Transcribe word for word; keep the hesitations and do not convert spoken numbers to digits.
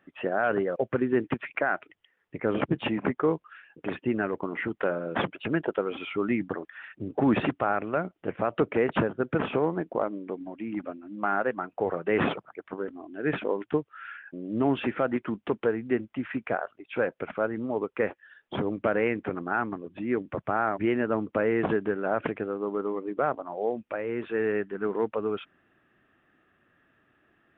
giudiziari o per identificarli. Nel caso specifico, Cristina l'ho conosciuta semplicemente attraverso il suo libro, in cui si parla del fatto che certe persone, quando morivano in mare, ma ancora adesso, perché il problema non è risolto, non si fa di tutto per identificarli, cioè per fare in modo che se un parente, una mamma, uno zio, un papà viene da un paese dell'Africa da dove, dove arrivavano, o un paese dell'Europa dove